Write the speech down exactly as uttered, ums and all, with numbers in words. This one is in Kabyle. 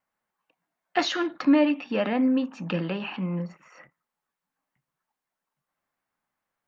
Acu n tmerrit yerran mi yettgalla iḥennet.